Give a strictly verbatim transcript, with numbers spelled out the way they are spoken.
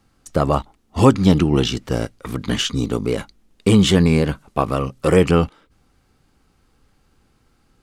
Stava hodně důležité v dnešní době. Inženýr Pavel Rydl